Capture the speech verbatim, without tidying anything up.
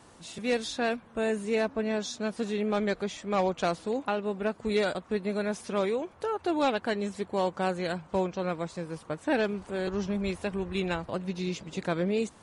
Wiersze, poezja, ponieważ na co dzień mam jakoś mało czasu albo brakuje odpowiedniego nastroju, to to była taka niezwykła okazja połączona właśnie ze spacerem w różnych miejscach Lublina. Odwiedziliśmy ciekawe miejsca.